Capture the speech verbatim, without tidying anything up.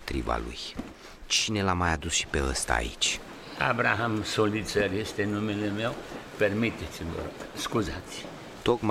împotriva lui. Cine l-a mai adus și pe ăsta aici? Abraham Solițăr este numele meu. Permiteți-mi, vă rog. Scuzați. Tocmai